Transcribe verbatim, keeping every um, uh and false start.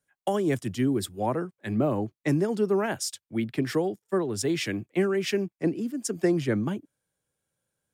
All you have to do is water and mow, and they'll do the rest. Weed control, fertilization, aeration, and even some things you might